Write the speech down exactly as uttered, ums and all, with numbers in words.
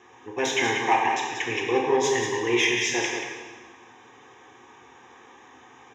the Western Province between locals and Malaysian settlers.